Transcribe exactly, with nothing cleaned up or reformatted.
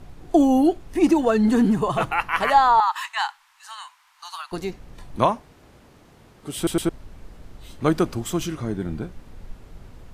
오, 비디오 완전 좋아. 가자. 야, 유선우, 너도 갈 거지? 나? 글쎄, 나 이따 독서실 가야 되는데.